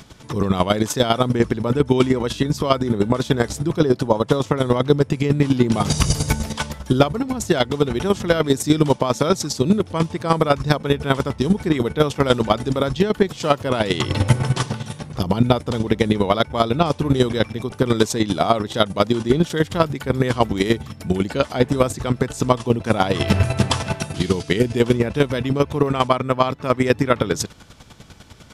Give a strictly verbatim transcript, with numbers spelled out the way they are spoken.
Corona වෛරසයේ ආරම්භය පිළිබඳ ගෝලීය වශයෙන් ස්වාධීන විමර්ශනයක් සිදු කළ යුතු බවට ඕස්ට්‍රේලියානු අගමැතිගෙන් ඉල්ලීමක්. ලබන මාසයේ අගවන විට ඕස්ට්‍රේලියාවේ සියලුම පාසල් සිසුන් පන්ති කාමර අධ්‍යාපනයට නැවතත් යොමු කිරීමට ඕස්ට්‍රේලියානු මධ්‍යම රජය අපේක්ෂා කරයි. තමන් අත්අඩංගුවට ගැනීම වළක්වා ලන අතුරු නියෝගයක් නිකුත් කරන ලෙස ඉල්ලා රිචාඩ් බදියුදීන් ශ්‍රේෂ්ඨාධිකරණයේ හමුවේ මූලික අයිතිවාසිකම් පෙත්සමක් ගොනු කරයි. යුරෝපයේ දෙවනියට වැඩිම කොරෝනා මරණ වාර්තා වී ඇති රට ලෙස